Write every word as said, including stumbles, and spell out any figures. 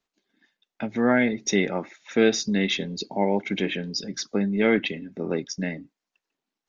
A variety of First Nations oral traditions explain the origin of the lake's name.